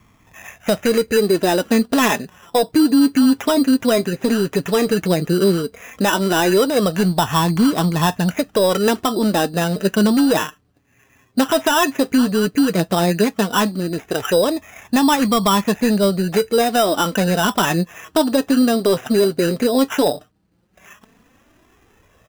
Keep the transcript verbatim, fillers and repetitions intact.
Sa Philippine Development Plan o P D P twenty twenty-three to twenty twenty-eight na ang layon ay maging bahagi ang lahat ng sektor ng pag-unlad ng ekonomiya. Nakasaad sa P D P na target ng administrasyon na maibaba sa single-digit level ang kahirapan pagdating ng twenty twenty-eight.